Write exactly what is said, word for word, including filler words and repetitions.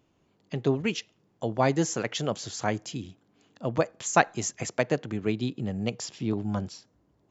And to reach a wider selection of society, a website is expected to be ready in the next few months.